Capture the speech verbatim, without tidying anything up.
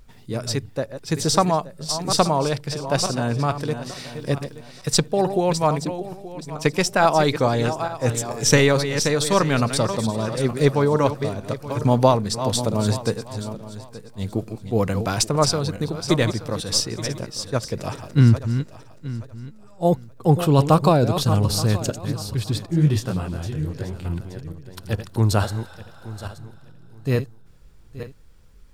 Ja sitten sit se sama, sama oli ehkä sitten tässä näin, että mä ajattelin, että et se polku on vaan, niinku, se kestää aikaa ja et se ei ole, se ei ole sormia napsauttamalla, että ei, ei voi odottaa, että, että mä oon valmis tosta noin sitten niinku vuoden päästä, vaan se on sitten niinku pidempi prosessi, että sitä jatketaan. Mm-hmm. Mm-hmm. On, onko sulla taka-ajatuksena ollut se, että sä pystyisit yhdistämään näitä jotenkin, että kun sä teet